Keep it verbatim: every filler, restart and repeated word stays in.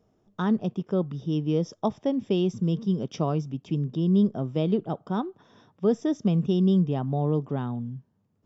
unethical behaviours often face making a choice between gaining a valued outcome versus maintaining their moral ground